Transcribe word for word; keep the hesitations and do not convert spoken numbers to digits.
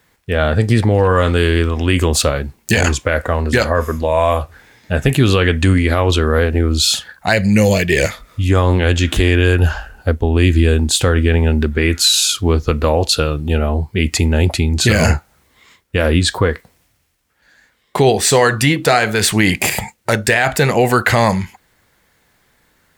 Yeah, I think he's more on the, the legal side. Yeah. His background is yeah. Harvard Law. I think he was like a Doogie Howser, right? He was... I have no idea. Young, educated. I believe he had started getting in debates with adults at, you know, eighteen, nineteen. So, yeah. yeah, he's quick. Cool. So our deep dive this week, adapt and overcome.